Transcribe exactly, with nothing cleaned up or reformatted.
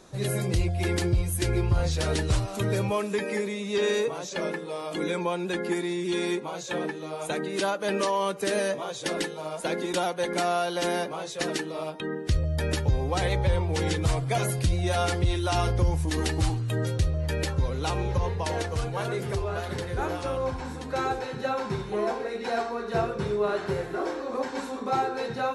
Isn't me singing mashallah? Tout le monde crier mashallah. Tout le monde crier mashallah. Sakira be note mashallah. Sakira be kale mashallah. Oh why be muino gaskiya mila to fuku. Kolam to bawdo wani kamar. Lamto musuka be jawdi, media ko jawdi wa te. Lamto musuka be jawdi.